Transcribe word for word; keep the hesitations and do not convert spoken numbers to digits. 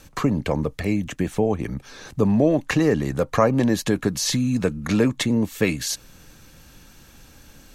print on the page before him, the more clearly the Prime Minister could see the gloating face